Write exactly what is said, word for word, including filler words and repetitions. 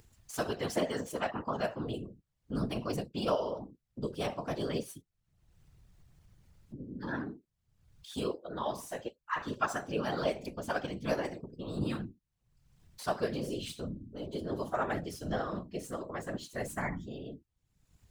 Só que eu tenho certeza que você vai concordar comigo. Não tem coisa pior do que a época de Lacey. Ah, que eu, nossa, que, aqui passa trio elétrico, sabe aquele trio elétrico pequenininho? Só que eu desisto. Eu disse, não vou falar mais disso não, porque senão eu vou começar a me estressar aqui.